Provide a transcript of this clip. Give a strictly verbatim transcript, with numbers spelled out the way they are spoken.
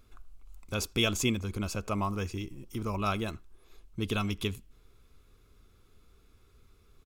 det här spelsinnet att kunna sätta Mandrex i, i bra lägen. Vilket han vilket